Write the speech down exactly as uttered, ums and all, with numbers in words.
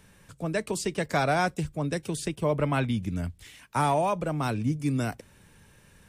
Quando é que eu sei que é caráter? Quando é que eu sei que é obra maligna? A obra maligna